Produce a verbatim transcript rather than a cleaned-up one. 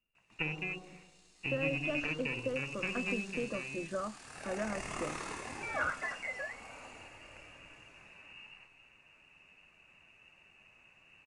Seules quatre espèces sont affectées dans ce genre à l'heure actuelle.